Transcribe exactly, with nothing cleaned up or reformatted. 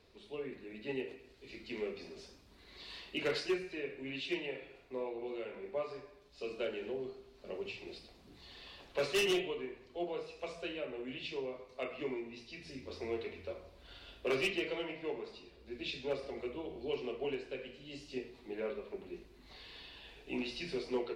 условий для ведения эффективного бизнеса. И как следствие увеличение налогооблагаемой базы, создание новых рабочих мест. В последние годы область постоянно увеличивала объемы инвестиций в основной капитал. В развитие экономики области в две тысячи двенадцатом году вложено более ста пятидесяти миллиардов рублей. Инвестиции в основной капитал